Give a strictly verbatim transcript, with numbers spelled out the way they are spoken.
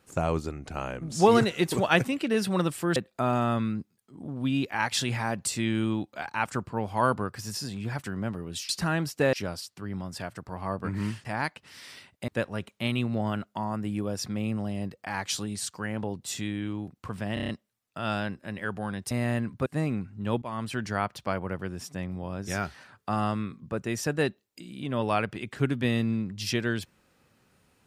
thousand times. Well, and it's I think it is one of the first um we actually had to after Pearl Harbor, because this is you have to remember it was just times that just three months after Pearl Harbor mm-hmm. attack, and that like anyone on the U S mainland actually scrambled to prevent uh, an airborne attack. But thing, no bombs were dropped by whatever this thing was. Yeah. Um, but they said that you know a lot of it could have been jitters.